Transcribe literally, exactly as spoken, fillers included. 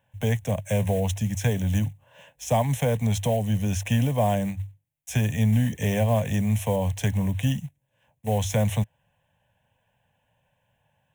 aspekter af vores digitale liv. Sammenfattende står vi ved skillevejen til en ny æra inden for teknologi, hvor San Francisco